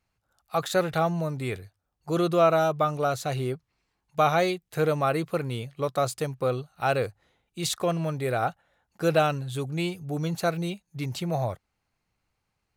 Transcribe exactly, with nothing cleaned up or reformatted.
अक्षरधाम मन्दिर, गुरुद्वारा बांग्ला साहिब, बाहाय धोरोमारिफोरनि लटास टेम्पल आरो इस्कन मन्दिरा गोदान जुगनि बुमिनसारनि दिन्थिमहर।